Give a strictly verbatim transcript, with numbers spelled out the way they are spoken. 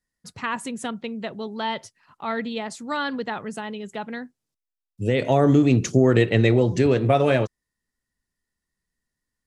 passing something that will let R D S run without resigning as governor? They are moving toward it, and they will do it. And by the way, I was